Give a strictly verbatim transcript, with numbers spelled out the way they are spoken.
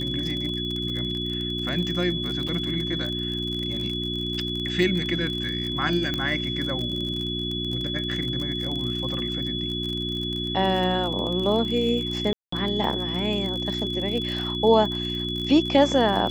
الانجليزي دي بتبقى جامده. فانت طيب تقدري تقولي لي كده يعني فيلم كده معلق معاكي كده و... وداخل دماغك قوي الفتره اللي فاتت دي؟ آه والله فيلم معلق معايا وداخل دماغي، هو في كذا